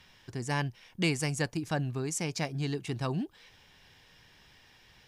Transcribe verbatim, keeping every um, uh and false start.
Thời gian để giành giật thị phần với xe chạy nhiên liệu truyền thống.